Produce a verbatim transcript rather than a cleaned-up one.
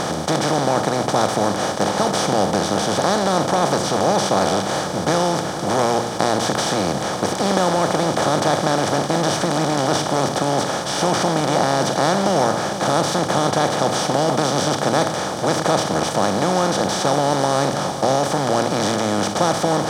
digital marketing platform that helps small businesses and nonprofits of all sizes build, grow, and succeed. With email marketing, contact management, industry-leading list growth tools, social media ads, and more, Constant Contact helps small businesses connect with customers, find new ones, and sell online, all from one easy-to-use platform